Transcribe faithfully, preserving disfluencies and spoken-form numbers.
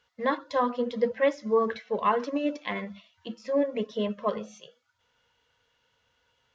Not talking to the press worked for Ultimate and it soon became policy.